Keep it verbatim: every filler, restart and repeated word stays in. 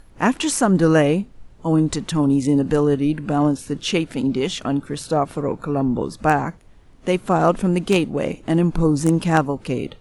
After some delay, owing to Tony's inability to balance the chafing dish on Cristoforo Colombo's back, they filed from the gateway, an imposing cavalcade.